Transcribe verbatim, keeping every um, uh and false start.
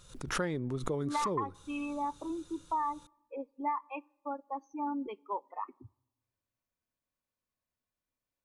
The train was going slowly. La actividad principal es la exportación de copra.